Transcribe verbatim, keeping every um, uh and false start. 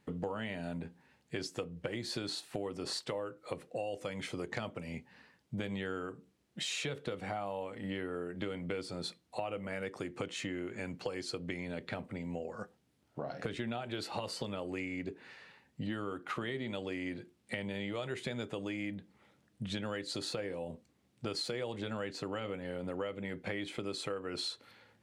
The brand is the basis for the start of all things for the company, then your shift of how you're doing business automatically puts you in place of being a company more. Right. Because you're not just hustling a lead, you're creating a lead, and then you understand that the lead generates the sale. The sale generates the revenue, and the revenue pays for the service